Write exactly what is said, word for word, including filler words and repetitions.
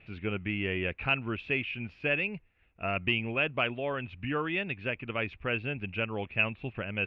This is going to be a, a conversation setting uh, being led by Lawrence Burian, Executive Vice President and General Counsel for M S